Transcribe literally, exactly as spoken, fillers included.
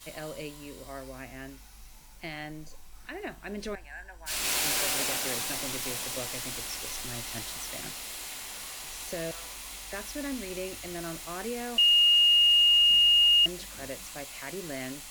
L A U R Y N. And I don't know, I'm enjoying it. I don't know why I'm able to get through it. It's nothing to do with the book. I think it's just my attention span. So that's what I'm reading. And then on audio, End Credits by Patty Lynn.